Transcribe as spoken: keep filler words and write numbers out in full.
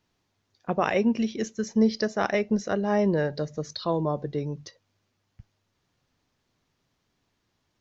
Aber eigentlich ist es nicht das Ereignis alleine, das das Trauma bedingt.